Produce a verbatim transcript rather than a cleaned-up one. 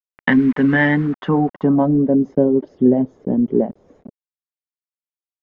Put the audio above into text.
And the men talked among themselves less and less.